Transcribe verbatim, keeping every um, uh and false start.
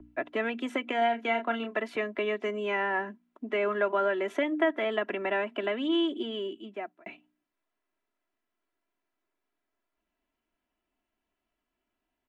Yo me quise quedar ya con la impresión que yo tenía de un lobo adolescente de la primera vez que la vi y, y ya pues.